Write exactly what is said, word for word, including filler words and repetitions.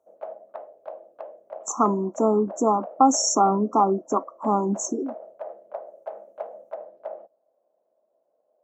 沉醉着不想繼續向前